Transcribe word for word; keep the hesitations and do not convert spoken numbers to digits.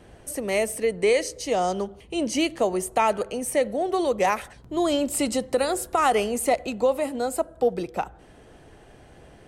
semestre deste ano indica o Estado em segundo lugar no Índice de Transparência e Governança Pública.